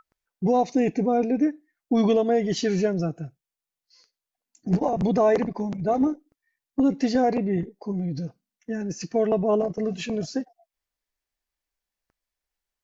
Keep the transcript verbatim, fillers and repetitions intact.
Bu hafta itibariyle de uygulamaya geçireceğim zaten. Bu, bu da ayrı bir konuydu ama bu da ticari bir konuydu. Yani sporla bağlantılı düşünürsek